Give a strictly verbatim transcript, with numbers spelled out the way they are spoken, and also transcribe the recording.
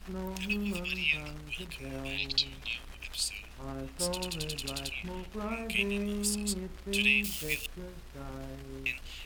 No human can tell. I told it like smoke rising, it seems that the sky